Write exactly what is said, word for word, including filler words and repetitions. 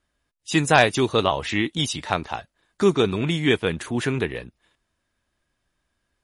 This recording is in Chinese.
现在就和老师一起看看各个农历月份出生的人。